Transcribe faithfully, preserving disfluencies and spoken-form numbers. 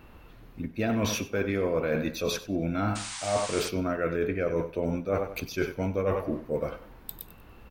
Il piano superiore di ciascuna apre su una galleria rotonda che circonda la cupola.